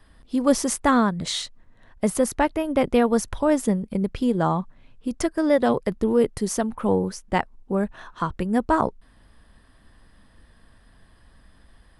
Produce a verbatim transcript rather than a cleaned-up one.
He was astonished, and suspecting that there was poison in the pilaw, he took a little and threw it to some crows that were hopping about.